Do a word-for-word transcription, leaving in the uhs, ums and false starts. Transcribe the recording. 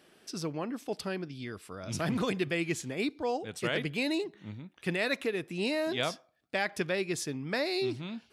This is a wonderful time of the year for us. I'm going to Vegas in April That's at right. the beginning, mm-hmm. Connecticut at the end, yep. back to Vegas in May. Mm-hmm.